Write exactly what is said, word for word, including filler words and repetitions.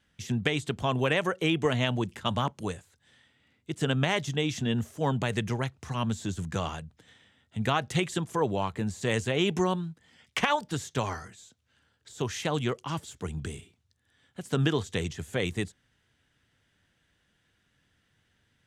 based upon whatever Abraham would come up with. It's an imagination informed by the direct promises of God. And God takes him for a walk and says, Abram, count the stars, so shall your offspring be. That's the middle stage of faith. It's